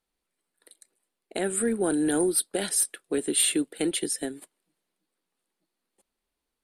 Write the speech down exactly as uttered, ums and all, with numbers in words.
Everyone knows best where the shoe pinches him.